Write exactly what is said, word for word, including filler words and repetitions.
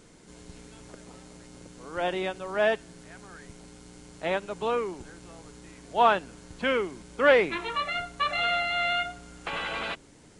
Ready in the red. Emery. And the blue. There's all the teams. One, two, three.